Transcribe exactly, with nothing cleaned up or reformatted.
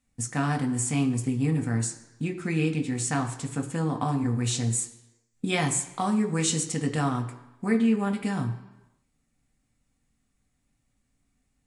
As God and the same as the universe, you created yourself to fulfill all your wishes. Yes, all your wishes to the dog. Where do you want to go?